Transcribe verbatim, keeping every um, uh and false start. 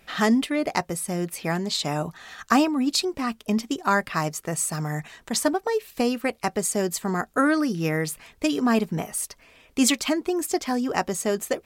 hundred episodes here on the show, I am reaching back into the archives this summer for some of my favorite episodes from our early years that you might have missed. These are ten Things to Tell You episodes that